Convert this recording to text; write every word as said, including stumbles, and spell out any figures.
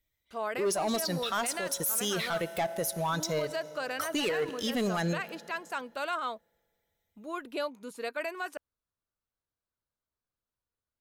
It was almost impossible to see how to get this wanted cleared, even when...